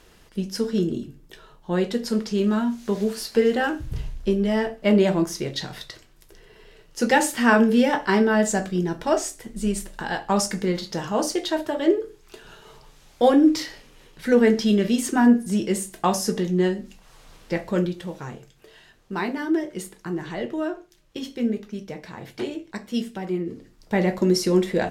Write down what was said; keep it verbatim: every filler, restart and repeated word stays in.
wie Zucchini. Heute zum Thema Berufsbilder in der Ernährungswirtschaft. Zu Gast haben wir einmal Sabrina Post. Sie ist ausgebildete Hauswirtschafterin, und Florentine Wiesmann. Sie ist Auszubildende der Konditorei. Mein Name ist Anne Halbur. Ich bin Mitglied der K f D, aktiv bei, den, bei der Kommission für